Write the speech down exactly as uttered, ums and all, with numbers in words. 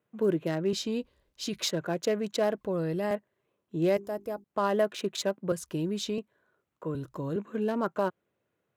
भुरग्यांविशीं शिक्षकाचे विचार पळयल्यार येता त्या पालक शिक्षक बसकेविशीं कलकल भरला म्हाका.